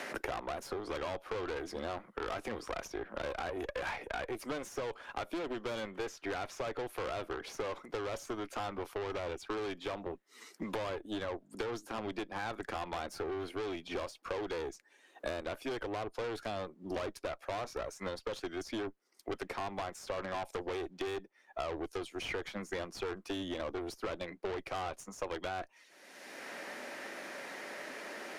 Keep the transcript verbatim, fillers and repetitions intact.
the combine, so it was like all pro days, you know, or I think it was last year. I, I, I, it's been so, I feel like we've been in this draft cycle forever, so the rest of the time before that, it's really jumbled. But, you know, there was a time we didn't have the combine, so it was really just pro days, and I feel like a lot of players kind of liked that process, and then especially this year, with the combine starting off the way it did, uh, with those restrictions, the uncertainty, you know, there was threatening boycotts and stuff like that.